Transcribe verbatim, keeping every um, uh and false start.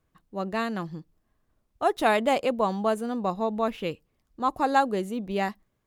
wɔ Ghana ho. Otware dɛ ebɔ mbɔdzen bɔ hɔ bɔhwɛ ma kwala guadzibea